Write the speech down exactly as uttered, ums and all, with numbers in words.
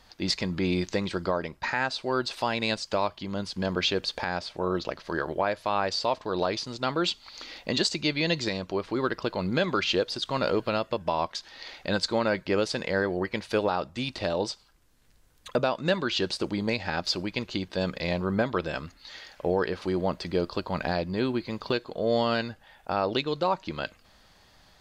These can be things regarding passwords, finance documents, memberships, passwords, like for your Wi-Fi, software license numbers. And just to give you an example, if we were to click on memberships, it's going to open up a box and it's going to give us an area where we can fill out details about memberships that we may have so we can keep them and remember them. Or if we want to go click on add new, we can click on uh, legal document.